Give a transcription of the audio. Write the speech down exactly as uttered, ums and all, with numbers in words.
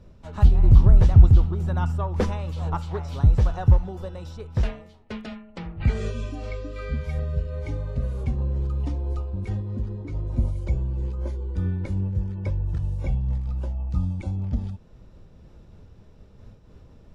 I needed green, that was the reason I sold cane. I switched lanes, forever moving, ain't shit changed.